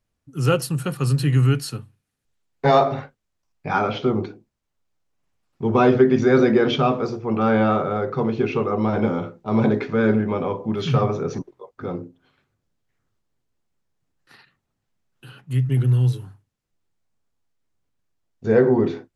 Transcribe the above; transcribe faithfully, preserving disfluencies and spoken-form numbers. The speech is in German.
Salz und Pfeffer sind die Gewürze. Ja, ja, das stimmt. Wobei ich wirklich sehr, sehr gern scharf esse, von daher äh, komme ich hier schon an meine, an meine Quellen, wie man auch gutes scharfes Essen bekommen kann. Geht mir genauso. Sehr gut.